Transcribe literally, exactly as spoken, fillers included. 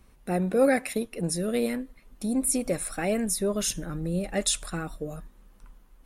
Beim Bürgerkrieg in Syrien dient sie der Freien Syrischen Armee als Sprachrohr.